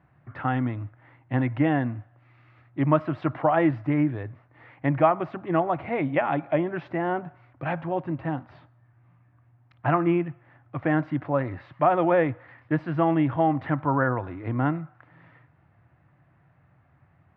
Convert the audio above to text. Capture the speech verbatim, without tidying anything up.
timing. And again, it must have surprised David. And God was, you know, like, hey, yeah, I, I understand, but I've dwelt in tents. I don't need a fancy place. By the way, this is only home temporarily. Amen?